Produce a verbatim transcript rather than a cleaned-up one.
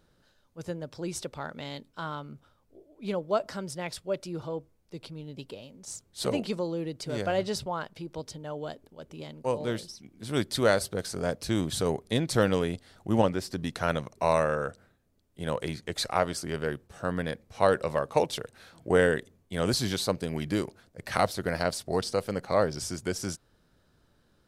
within the police department. Um, you know, what comes next? What do you hope the community gains? So, I think you've alluded to it, yeah. but I just want people to know what, what the end well, goal there's, is. There's really two aspects of that too. So internally, we want this to be kind of our, you know, a, obviously a very permanent part of our culture where, you know, this is just something we do. The cops are going to have sports stuff in the cars. This is, this is,